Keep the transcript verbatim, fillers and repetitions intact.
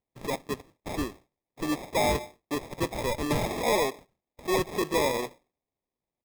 chapter two. So we start with scripture, and we start for today